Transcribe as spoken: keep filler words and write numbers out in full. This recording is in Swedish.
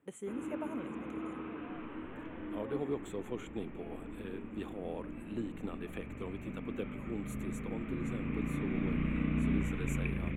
medicinska behandlingsmetoder? Ja, det har vi också forskning på. Vi har liknande effekter. Om vi tittar på depressionstillstånd till exempel så, så visar det sig att